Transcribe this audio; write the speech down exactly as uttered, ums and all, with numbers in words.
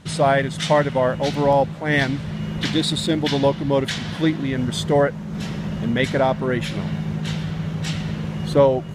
Side as part of our overall plan to disassemble the locomotive completely and restore it and make it operational. So